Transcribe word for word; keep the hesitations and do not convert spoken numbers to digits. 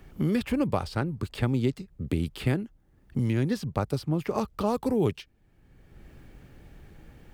مےٚ چھنہٕ باسان بہٕ کھیمہٕ ییٚتہ بیٚیہ کھٮ۪ن۔ میٲنس بتس منٛز چھ اکھ کاکروچ۔